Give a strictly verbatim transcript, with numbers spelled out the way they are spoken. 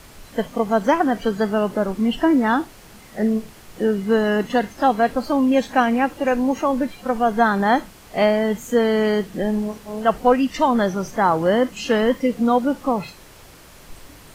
te wprowadzane przez deweloperów mieszkania w czerwcowe to są mieszkania, które muszą być wprowadzane, z, no, policzone zostały przy tych nowych kosztach.